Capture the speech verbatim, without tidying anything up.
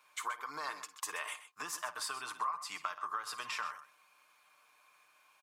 Recommend today. This episode is brought to you by Progressive Insurance.